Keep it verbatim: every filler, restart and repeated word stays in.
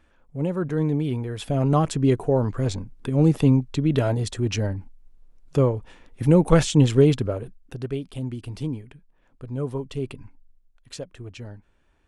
Whenever during the meeting there is found not to be a quorum present, the only thing to be done is to adjourn. Though, if no question is raised about it, the debate can be continued, but no vote taken, except to adjourn.